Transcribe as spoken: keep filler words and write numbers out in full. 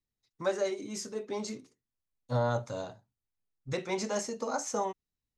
Mas aí isso depende. Ah, tá. Depende da situação.